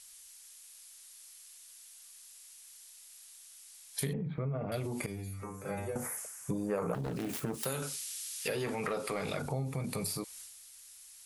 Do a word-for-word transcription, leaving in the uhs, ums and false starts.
Sí, suena algo que disfrutaría. Y hablando de disfrutar, ya llevo un rato en la compu, entonces